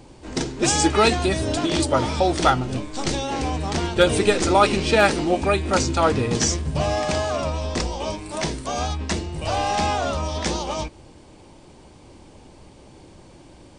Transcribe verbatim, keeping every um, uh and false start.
This is a great gift to be used by the whole family. Don't forget to like and share for more great present ideas.